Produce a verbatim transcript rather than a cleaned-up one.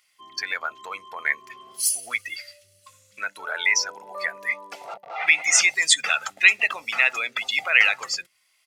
se levantó imponente. Wittig, naturaleza burbujeante. veintisiete en ciudad, treinta combinado M P G para el A C O R